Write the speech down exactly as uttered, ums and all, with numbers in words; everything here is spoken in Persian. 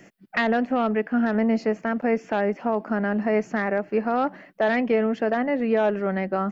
الان تو آمریکا همه نشستن پای سایت ها و کانال های صرافی ها دارن گرون شدن ریال رو نگاه